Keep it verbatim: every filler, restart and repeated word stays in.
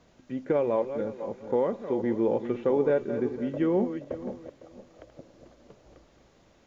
Speaker loudness, of course, so we will also show that in this video.